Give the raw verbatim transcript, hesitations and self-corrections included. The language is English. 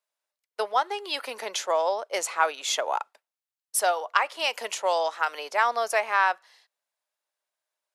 The one thing you can control is how you show up. So I can't control how many downloads I have.